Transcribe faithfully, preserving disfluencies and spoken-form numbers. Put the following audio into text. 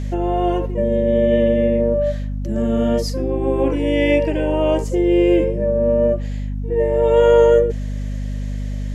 Soli gratia